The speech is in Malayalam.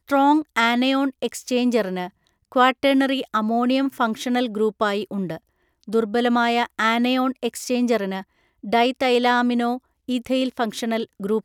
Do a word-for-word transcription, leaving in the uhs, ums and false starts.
Strong anion എക്സ്ചേഞ്ചറിന് quaternary ammonium functional ഗ്രൂപ്പായി ഉണ്ട്, ദുർബലമായ ആനയോൺ എക്സ്ചേഞ്ചറിന് ഡൈതൈലാമിനോ ഈഥൈൽ ഫങ്ഷണൽ ഗ്രൂപ്പുണ്ട്.